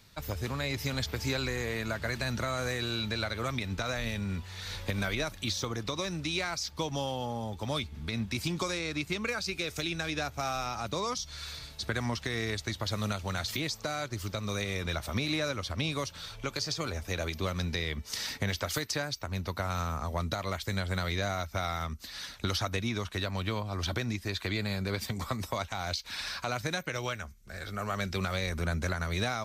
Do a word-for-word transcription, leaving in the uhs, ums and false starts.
Hacer una edición especial de la careta de entrada del, del larguero ambientada en, en Navidad y sobre todo en días como, como hoy, veinticinco de diciembre, así que feliz Navidad a, a todos. Esperemos que estéis pasando unas buenas fiestas, disfrutando de, de la familia, de los amigos, lo que se suele hacer habitualmente en estas fechas. También toca aguantar las cenas de Navidad a los adheridos, que llamo yo, a los apéndices que vienen de vez en cuando a las, a las cenas, pero bueno, es normalmente una vez durante la Navidad.